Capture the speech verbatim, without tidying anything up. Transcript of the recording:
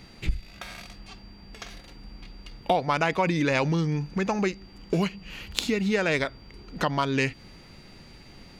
ออกมาได้ก็ดีแล้วมึงไม่ต้องไปโอ๊ยเครียดเหี้ยอะไรกับกับมันเลย